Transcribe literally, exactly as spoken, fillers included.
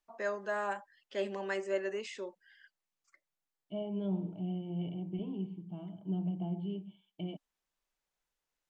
papel da que a irmã mais velha deixou. É, não, é, é bem isso, tá? Na verdade,